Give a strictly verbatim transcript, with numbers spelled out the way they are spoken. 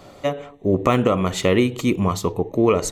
upande wa mashariki mwa soko kuu la